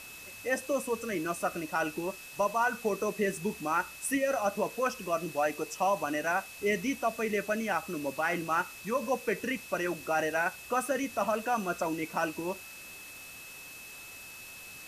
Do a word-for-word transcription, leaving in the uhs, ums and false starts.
यस्तो सोच्नै नसक्ने खालको बबाल फोटो फेसबुकमा शेयर अथवा पोस्ट गर्नुभएको छ भनेर यदि तपाईले पनि आफ्नो मोबाइलमा यो गोप्य ट्रिक प्रयोग गरेर कसरी तहल्का मचाउने खालको